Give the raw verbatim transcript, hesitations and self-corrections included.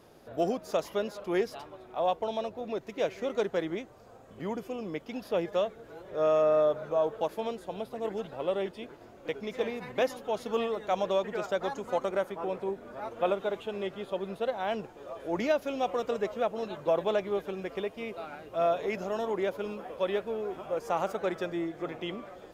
बहुत suspense twist आपण मानकु एतिकी assure करि परिबी ब्यूटीफुल मेकिंग सहित परफॉर्मेंस समस्त बहुत भल रही टेक्निकली बेस्ट पॉसिबल काम दवा को चेष्टा करछु फोटोग्राफी कहतु कलर करेक्शन नहीं कि सब जिनस एंड ओडिया फिल्म आप देखिए आप गर्व लगे फिल्म देखिले कि यही धरणर ओडिया फिल्म करिया को साहस करिसेंती गोटे टीम